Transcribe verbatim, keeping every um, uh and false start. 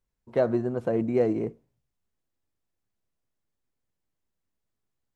क्या business idea है ये?